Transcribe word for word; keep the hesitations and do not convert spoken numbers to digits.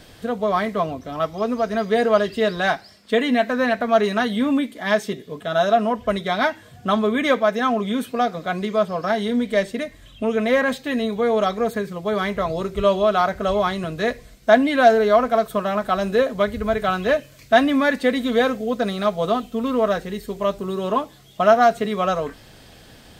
போய் வாங்கிட்டு வாங்க ஓகேங்களா. இப்போ வந்து பார்த்தீங்கன்னா வேறு வளர்ச்சியே இல்லை, செடி நெட்டதே நெட்ட மாதிரி இருந்துன்னா யூமிக் ஆசிட் ஓகேங்களா, அதெல்லாம் நோட் பண்ணிக்காங்க. நம்ம வீடியோ பார்த்தீங்கன்னா உங்களுக்கு யூஸ்ஃபுல்லாக இருக்கும், கண்டிப்பாக சொல்கிறேன். யூமிக் ஆசிட் உங்களுக்கு நியரஸ்ட்டு நீங்கள் போய் ஒரு அக்ரோ சேல்ஸில் போய் வாங்கிட்டு வாங்க. ஒரு கிலோவோ இல்லை அரை கிலோவோ வாங்கிட்டு வந்து தண்ணியில் அதில் எவ்வளோ கலக்க சொல்கிறாங்கன்னா கலந்து பக்கெட் மாதிரி கலந்து தண்ணி மாதிரி செடிக்கு வேருக்கு ஊற்றினீங்கன்னா போதும், துளிர் வரா செடி சூப்பராக துளிர் வரும், வளரா செடி வளரும்.